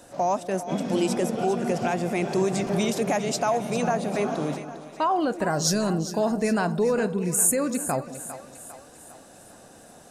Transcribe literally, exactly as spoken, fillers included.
Propostas de políticas públicas para a juventude, visto que a gente está ouvindo a juventude. Paula Trajano, coordenadora do Liceu de Calcaia.